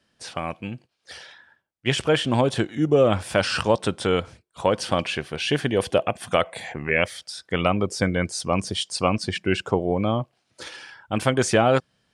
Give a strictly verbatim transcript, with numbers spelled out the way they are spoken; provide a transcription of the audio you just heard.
Kreuzfahrten. Wir sprechen heute über verschrottete Kreuzfahrtschiffe. Schiffe, die auf der Abwrackwerft gelandet sind in zwanzig zwanzig durch Corona. Anfang des Jahres